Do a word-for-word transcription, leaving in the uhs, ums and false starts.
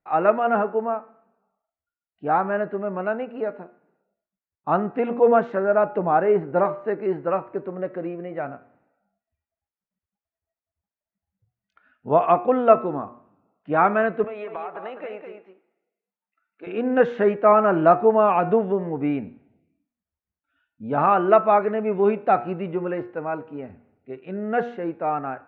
الم انہکما، کیا میں نے تمہیں منع نہیں کیا تھا، ان تلکما الشجرہ، تمہارے اس درخت سے کہ اس درخت کے تم نے قریب نہیں جانا، وَأَقُلْ لَكُمَا، کیا میں نے تمہیں یہ بات نہیں کہی تھی کہ ان الشیطان لکما عدو مبین۔ یہاں اللہ پاک نے بھی وہی تاکیدی جملے استعمال کیے ہیں کہ ان الشیطان،